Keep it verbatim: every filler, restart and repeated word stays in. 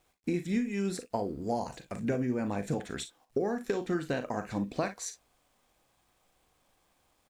If you use a lot of W M I filters or filters that are complex,